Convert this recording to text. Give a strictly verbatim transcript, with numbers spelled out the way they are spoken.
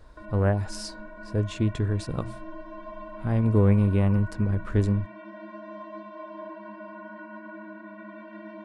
"Alas," said she to herself, "I am going again into my prison."